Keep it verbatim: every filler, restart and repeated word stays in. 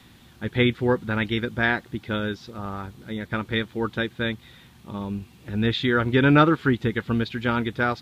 I paid for it, but then I gave it back because uh, you know, kind of pay it forward type thing. Um, and this year I'm getting another free ticket from Mister John Gutowski.